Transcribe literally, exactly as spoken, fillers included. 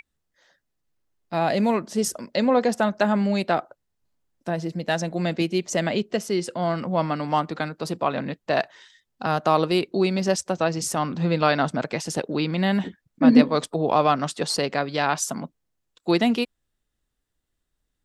Uh, ei, mulla, siis, ei mulla oikeastaan ole tähän muita, tai siis mitään sen kummempia tipsejä. Mä itse siis olen huomannut, mä oon tykännyt tosi paljon nyt uh, talviuimisesta, tai siis se on hyvin lainausmerkeissä se uiminen. Mä en mm-hmm. tiedä, voiko puhua avannosta, jos se ei käy jäässä, mutta kuitenkin.